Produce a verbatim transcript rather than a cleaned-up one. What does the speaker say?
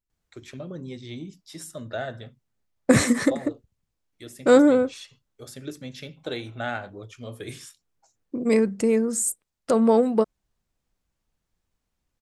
que eu tinha uma mania de ir de sandália pra escola. E eu Aham. simplesmente, eu simplesmente entrei na água de uma vez. Meu Deus. Tomou um banho.